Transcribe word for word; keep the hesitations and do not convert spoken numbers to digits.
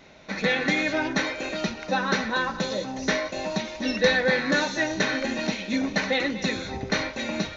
Can't even find my place. There ain't nothing you can do.